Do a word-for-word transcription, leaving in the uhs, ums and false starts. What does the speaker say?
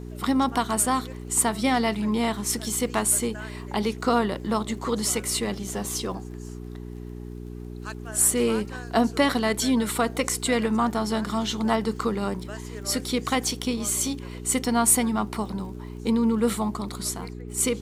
Vraiment par hasard, ça vient à la lumière, ce qui s'est passé à l'école lors du cours de sexualisation. C'est, un père l'a dit une fois textuellement dans un grand journal de Cologne. Ce qui est pratiqué ici, c'est un enseignement porno et nous nous levons contre ça. C'est